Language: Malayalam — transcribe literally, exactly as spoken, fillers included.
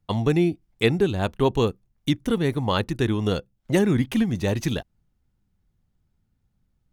കമ്പനി എന്റെ ലാപ്ടോപ്പ് ഇത്ര വേഗം മാറ്റിത്തരൂന്ന് ഞാൻ ഒരിക്കലും വിചാരിച്ചില്ല!